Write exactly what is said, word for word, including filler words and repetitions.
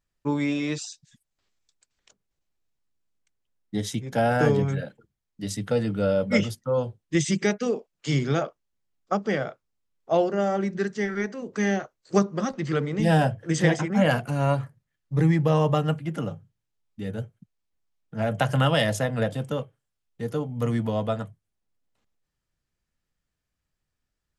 Luis Jessica gitu. juga. Jessica juga Ih, bagus tuh. Jessica tuh gila apa ya? Aura leader cewek tuh kayak kuat banget di film ini, Ya, di kayak series apa ini. ya? eh, berwibawa banget gitu loh dia tuh. Nggak, entah kenapa ya, saya ngelihatnya tuh dia tuh berwibawa banget.